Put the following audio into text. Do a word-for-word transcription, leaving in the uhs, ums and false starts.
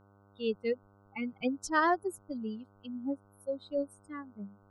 created an entire disbelief in his social standing.